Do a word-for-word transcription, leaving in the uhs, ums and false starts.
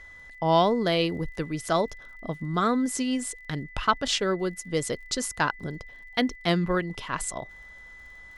all lay with the result of Malmsey's and Papa Sherwood's visit to Scotland and Embrun Castle.